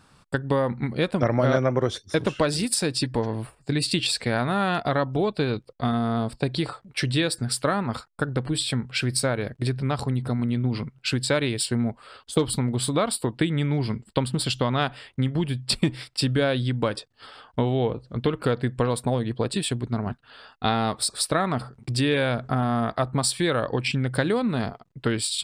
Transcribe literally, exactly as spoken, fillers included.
как бы это, нормально набросил. Эта позиция, типа, фаталистическая, она работает а, в таких чудесных странах, как, допустим, Швейцария, где ты нахуй никому не нужен. Швейцарии, своему собственному государству, ты не нужен. В том смысле, что она не будет тебя ебать. Вот. Только ты, пожалуйста, налоги плати, все будет нормально. А в, в странах, где а, атмосфера очень накаленная, то есть